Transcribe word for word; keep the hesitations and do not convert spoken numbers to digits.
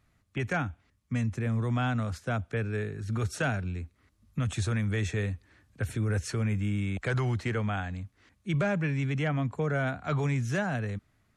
pietà mentre un romano sta per sgozzarli. Non ci sono invece raffigurazioni di caduti romani. I barbari li vediamo ancora agonizzare